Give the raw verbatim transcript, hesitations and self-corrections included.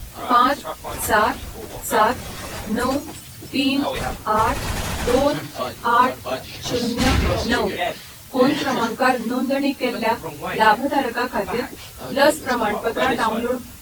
पाँच सात सात नऊ तीन आठ दोन आठ शून्य नऊ फोन क्रमांकार नोंदणी केलेल्या लाभधारका खातीर लस प्रमाणपत्र डावनलोड